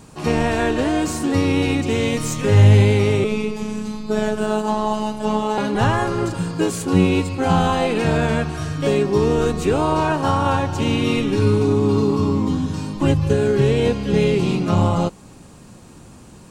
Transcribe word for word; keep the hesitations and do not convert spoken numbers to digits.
Carelessly did stray where the hawthorn and the sweet briar, they would your heart illume with the rippling of